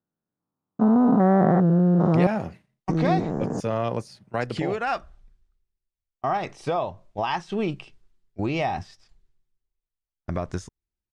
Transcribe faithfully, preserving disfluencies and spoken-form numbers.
Yeah. Okay. Let's uh let's ride the Cue poll. it up. All right. So last week we asked about this